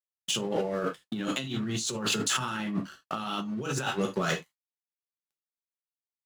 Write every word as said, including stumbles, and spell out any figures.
or, you know, any resource or time, um, what does that look like?